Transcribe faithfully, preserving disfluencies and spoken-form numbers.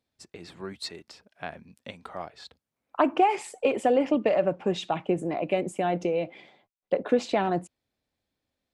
is rooted um, in Christ. I guess it's a little bit of a pushback, isn't it, against the idea that Christianity